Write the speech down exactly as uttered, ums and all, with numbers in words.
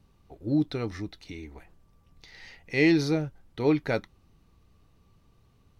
Утро в Жуткеево. Эльза только от...